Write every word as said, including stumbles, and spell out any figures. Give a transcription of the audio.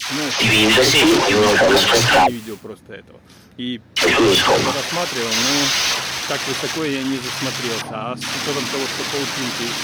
знаешь, видео просто этого. И рассматривал, но так высоко я не засмотрелся. А с учетом того, что паутинки